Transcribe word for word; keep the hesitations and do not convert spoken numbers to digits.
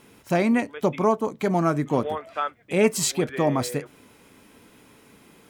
θα είναι το πρώτο και μοναδικό του. Έτσι σκεπτόμαστε